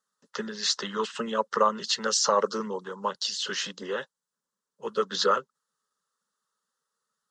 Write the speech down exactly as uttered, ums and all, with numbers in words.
Deniz işte yosun yaprağının içine sardığın oluyor. Maki sushi diye. O da güzel.